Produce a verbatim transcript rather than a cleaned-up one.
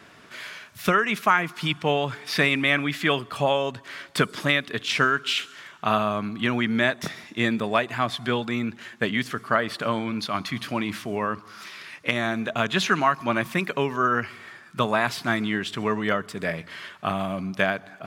thirty-five people saying, man, we feel called to plant a church. Um, you know, we met in the Lighthouse building that Youth for Christ owns on two twenty-four. And uh, just remarkable, and I think over the last nine years to where we are today, um, that